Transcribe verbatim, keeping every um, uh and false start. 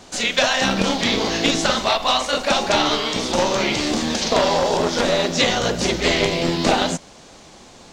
Тебя я любил и сам попался в капкан свой. Что же делать теперь?